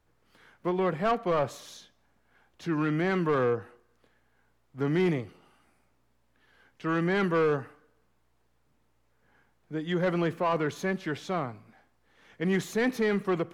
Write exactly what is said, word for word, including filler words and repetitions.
But Lord, help us to remember the meaning, to remember that you, Heavenly Father, sent your Son, and you sent him for the